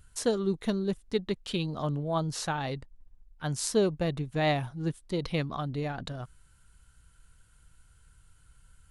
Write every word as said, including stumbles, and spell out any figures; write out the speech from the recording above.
Sir Lucan lifted the king on one side, and Sir Bedivere lifted him on the other.